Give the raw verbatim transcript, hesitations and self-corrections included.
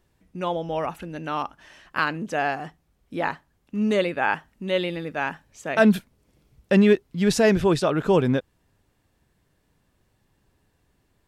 normal more often than not. And uh, yeah, nearly there, nearly, nearly there. So And and you you were saying before we started recording that